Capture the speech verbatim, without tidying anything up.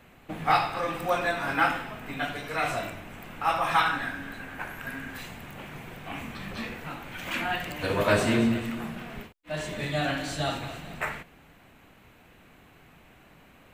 Hak perempuan dan anak tindak kekerasan, apa haknya? Terima kasih. Kasih penyiaran Islam.